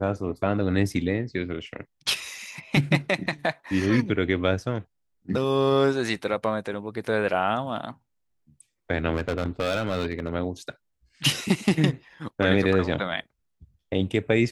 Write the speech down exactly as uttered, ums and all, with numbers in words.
Estaba asustando con el silencio, socio. Y uy, pero ¿qué pasó? No, necesito era para meter un poquito de drama. Pues no meta tanto drama, así que no me gusta. Bueno, Bueno, y tú mire, socio, pregúntame. ¿en qué país